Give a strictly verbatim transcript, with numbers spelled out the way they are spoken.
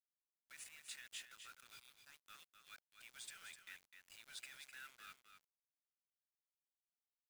with the intention of letting them know what he was doing, and, and he was giving them uh,